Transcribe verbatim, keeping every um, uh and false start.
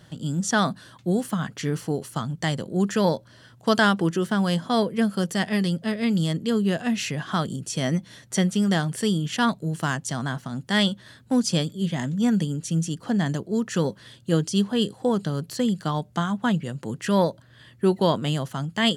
影响无法支付房贷的屋主。扩大补助范围后，任何在二零二二年六月二十号以前曾经两次以上无法缴纳房贷，目前依然面临经济困难的屋主，有机会获得最高八万元补助。如果没有房贷，